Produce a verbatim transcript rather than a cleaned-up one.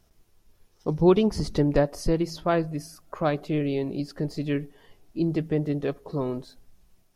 A voting system that satisfies this criterion is considered independent of clones.